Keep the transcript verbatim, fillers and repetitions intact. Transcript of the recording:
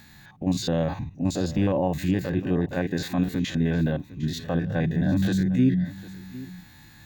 Onze, ons as D A A weet wat die prioriteite is van die funksionele munisipaliteit en infrastruktuur.